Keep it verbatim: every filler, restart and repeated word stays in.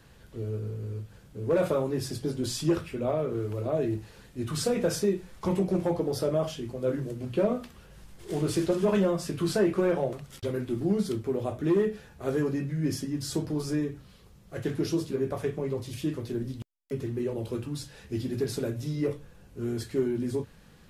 Euh, voilà, enfin, on est cette espèce de cirque là, euh, voilà, et, et tout ça est assez. Quand on comprend comment ça marche et qu'on a lu mon bouquin, on ne s'étonne de rien. C'est tout ça est cohérent. Jamel Debbouze, pour le rappeler, avait au début essayé de s'opposer à quelque chose qu'il avait parfaitement identifié quand il avait dit que Dieu était le meilleur d'entre tous et qu'il était le seul à dire euh, ce que les autres.